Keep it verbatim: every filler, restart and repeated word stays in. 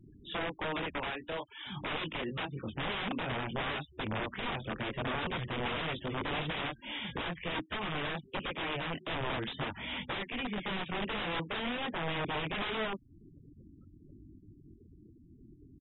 solo cobre, cobalto o níquel básicos también para las nuevas tecnologías, lo que llamamos en estos últimos días las criptomonedas y que caigan en bolsa. La crisis en la frontera de Ucrania también tiene que ver